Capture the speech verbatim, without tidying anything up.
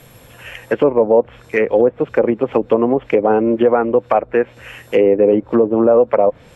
esos robots que, o estos carritos autónomos que van llevando partes eh, de vehículos de un lado para otro.